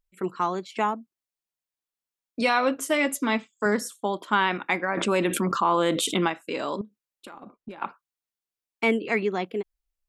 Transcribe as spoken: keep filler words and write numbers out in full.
from college job? Yeah, I would say it's my first full-time. I graduated from college in my field job. Yeah. And are you liking it?